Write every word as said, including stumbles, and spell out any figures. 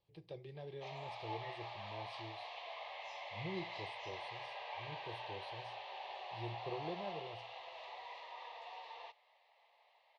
También abrieron unas cadenas de gimnasios muy costosas, muy costosas, y el problema de las